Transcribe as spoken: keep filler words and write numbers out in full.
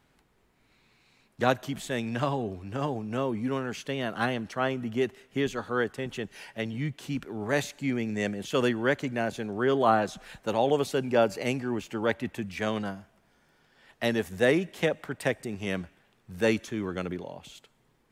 God keeps saying, no, no, no, you don't understand. I am trying to get his or her attention, and you keep rescuing them. And so they recognize and realize that all of a sudden God's anger was directed to Jonah. And if they kept protecting him, they too are going to be lost.